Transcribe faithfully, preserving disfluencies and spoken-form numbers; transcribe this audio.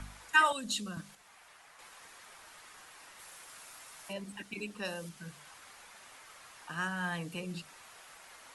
A última. Essa que ele canta. Ah, entendi.